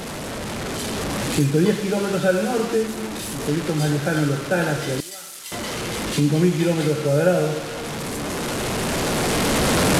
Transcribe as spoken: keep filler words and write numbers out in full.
ciento diez kilómetros al norte, un poquito más lejano los Tan hacia allá, cinco mil kilómetros cuadrados.